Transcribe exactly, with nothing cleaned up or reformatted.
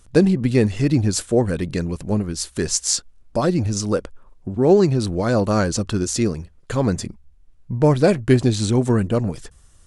Then he began hitting his forehead again with one of his fists, biting his lip, rolling his wild eyes up to the ceiling, commenting, "But that business is over and done with.